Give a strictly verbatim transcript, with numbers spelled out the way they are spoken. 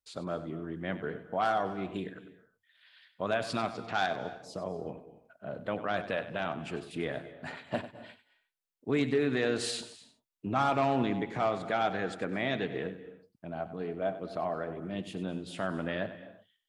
Some of you remember it. Why are we here? Well, that's not the title, so uh, don't write that down just yet. We do this not only because God has commanded it, and I believe that was already mentioned in the sermonette,